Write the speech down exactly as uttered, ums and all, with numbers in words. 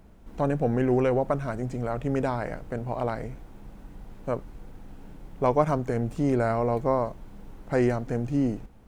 ตอนนี้ผมไม่รู้เลยว่าปัญหาจริงๆแล้วที่ไม่ได้อะเป็นเพราะอะไรแบบเราก็ทำเต็มที่แล้วเราก็พยายามเต็มที่